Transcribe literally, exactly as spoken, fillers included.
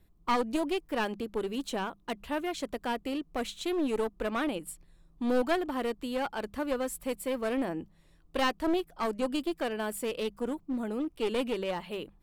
औद्योगिक क्रांतीपूर्वीच्या अठराव्या शतकातील पश्चिम युरोपप्रमाणेच मोगल भारतीय अर्थव्यवस्थेचे वर्णन प्राथमिक औद्योगिकीकरणाचे एक रूप म्हणून केले गेले आहे.